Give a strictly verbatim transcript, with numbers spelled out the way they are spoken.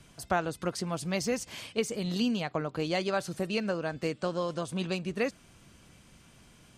para los próximos meses. Es en línea con lo que ya lleva sucediendo durante todo dos mil veintitrés.